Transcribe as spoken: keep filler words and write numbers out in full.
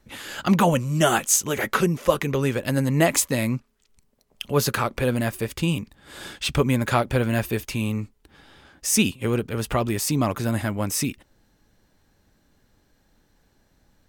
I'm going nuts. Like, I couldn't fucking believe it. And then the next thing was the cockpit of an F fifteen. She put me in the cockpit of an F fifteen C. It would it was probably a C model because I only had one seat.